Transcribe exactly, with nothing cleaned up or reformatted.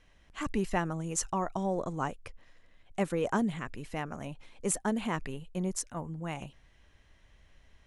Happy families are all alike. Every unhappy family is unhappy in its own way.